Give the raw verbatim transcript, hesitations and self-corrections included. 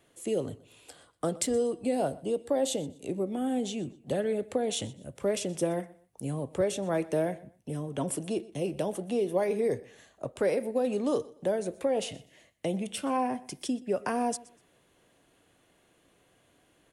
feeling. Until, yeah, the oppression, it reminds you that the oppression. Oppression's there. You know, oppression right there. You know, don't forget. Hey, don't forget, it's right here. Oppre- everywhere you look, there's oppression. And you try to keep your eyes